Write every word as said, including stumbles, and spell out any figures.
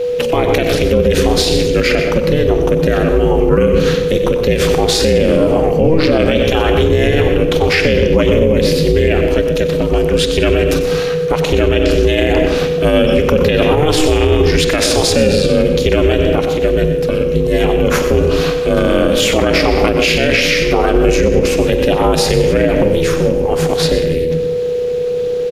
trois, quatre rideaux défensifs de chaque côté, donc côté allemand en bleu et côté français euh, en rouge, avec un linéaire de tranchées de boyaux estimé à près de quatre-vingt-douze kilomètres par kilomètre linéaire euh, du côté de Reims, soit jusqu'à cent seize kilomètres par kilomètre linéaire de front euh, sur la chambre à Bichèche, dans la mesure où sur les terrains assez ouverts où il faut renforcer les